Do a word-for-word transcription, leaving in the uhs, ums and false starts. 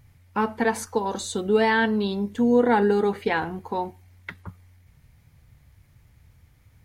Ha trascorso due anni in tour al loro fianco.